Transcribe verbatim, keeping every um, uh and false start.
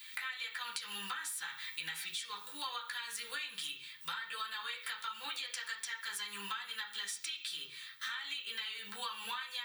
Serikali ya kaunti ya Mombasa inafichua kuwa wakazi wengi bado wanaweka pamoja takataka za nyumbani na plastiki, hali inayoibua mwanya